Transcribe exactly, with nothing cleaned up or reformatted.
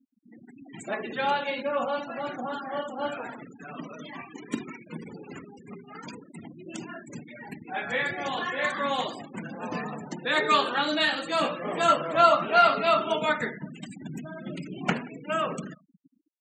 Back to jogging. Go, hustle, hustle, hustle, hustle, hustle. All right, bear crawls, bear crawls. Bear crawls around the mat. Let's go. Go, go, go, go. Full marker. Go.